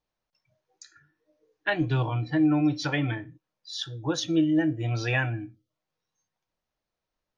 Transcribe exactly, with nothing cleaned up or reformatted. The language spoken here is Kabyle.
Anda uɣen tannumi ttɣiman seg wasmi llan d imeẓyanen.